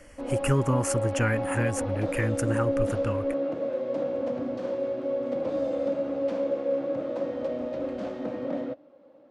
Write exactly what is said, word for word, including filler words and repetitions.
He killed also the giant herdsman who came to the help of the dog.